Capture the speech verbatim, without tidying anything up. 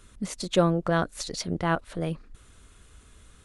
Mister John glanced at him doubtfully.